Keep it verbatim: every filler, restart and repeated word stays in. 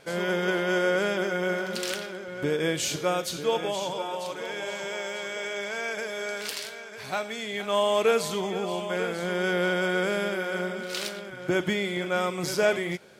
به عشقت دوباره همین آرزومه ببینم زری